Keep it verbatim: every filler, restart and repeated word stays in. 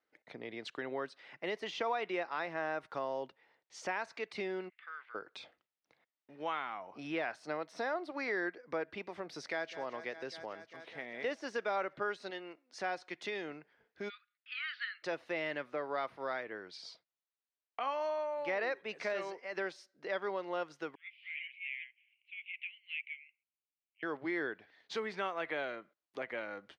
Canadian Screen Awards. And it's a show idea I have called Saskatoon Pervert. Wow. Yes. Now, it sounds weird, but people from Saskatchewan will get this one. Okay. This is about a person in Saskatoon who isn't a fan of the Rough Riders. Oh! Get it? Because so, there's everyone loves the Rough Riders here. So if you don't like them, you're weird. So he's not like a like a